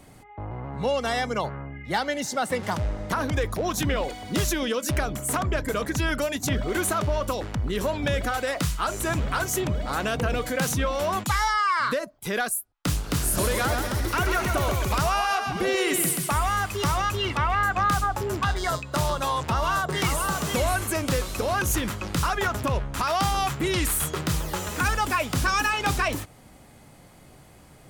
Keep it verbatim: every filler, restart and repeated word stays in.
もう悩むのやめにしませんか。タフで高寿命、にじゅうよじかんさんびゃくろくじゅうごにちフルサポート、日本メーカーで安全安心、あなたの暮らしをパワーで照らす。それがアビオットパワーピース。パワーピース、パワーピース、パワーピース、アビオットのパワーピース。ド安全でド安心、アビオットパワーピース。買うのかい買わないのかい。